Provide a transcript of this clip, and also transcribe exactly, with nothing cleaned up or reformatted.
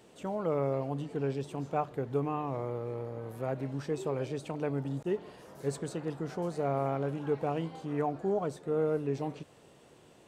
Le, on dit que la gestion de parc demain euh, va déboucher sur la gestion de la mobilité. Est-ce que c'est quelque chose à la ville de Paris qui est en cours? Est-ce que les gens qui